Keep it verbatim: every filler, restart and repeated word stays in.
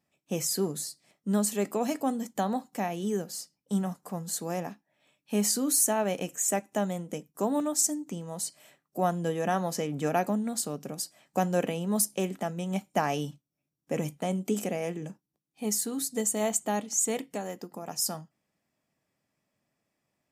Jesús nos recoge cuando estamos caídos y nos consuela. Jesús sabe exactamente cómo nos sentimos. Cuando lloramos, Él llora con nosotros. Cuando reímos, Él también está ahí. Pero está en ti creerlo. Jesús desea estar cerca de tu corazón.